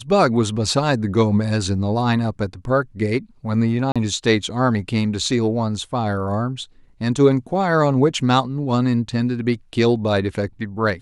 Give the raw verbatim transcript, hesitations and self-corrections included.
Bug was beside the Gomez in the lineup at the park gate when the United States Army came to seal one's firearms and to inquire on which mountain one intended to be killed by defective brakes.